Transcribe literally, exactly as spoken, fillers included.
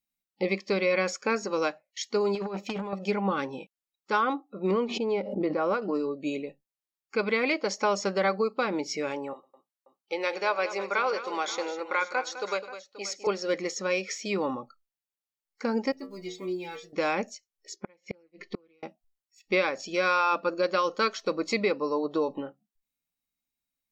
Виктория рассказывала, что у него фирма в Германии. Там, в Мюнхене, бедолагу и убили. Кабриолет остался дорогой памятью о нем. Иногда Вадим брал эту машину на прокат, чтобы использовать для своих съемок. «Когда ты будешь меня ждать?» – спросила Виктория. «В пять. Я подгадал так, чтобы тебе было удобно».